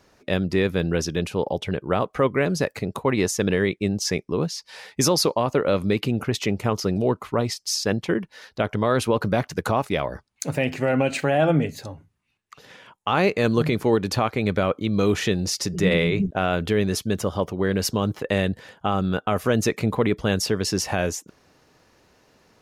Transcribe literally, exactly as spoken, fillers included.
MDiv and residential alternate route programs at Concordia Seminary in Saint Louis. He's also author of Making Christian Counseling More Christ-Centered. Doctor Marrs, welcome back to the Coffee Hour. Thank you very much for having me, Tom. I am looking forward to talking about emotions today uh, during this Mental Health Awareness Month. And um, our friends at Concordia Plan Services has